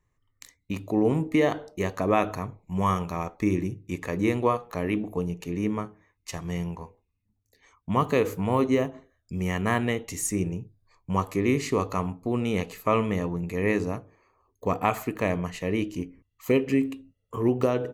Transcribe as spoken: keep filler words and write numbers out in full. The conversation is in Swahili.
Ikulu mpya ya Kabaka Mwanga wa pili ikajengwa karibu kwenye kilima cha Mengo. Mwaka elfu moja mia nane tisini, mwakilishi wa kampuni ya kifalme ya Uingereza kwa Afrika ya Mashariki, Frederick Lugard